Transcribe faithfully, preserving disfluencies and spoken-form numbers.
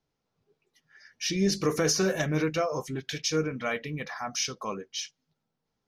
She is Professor Emerita of Literature and Writing at Hampshire College.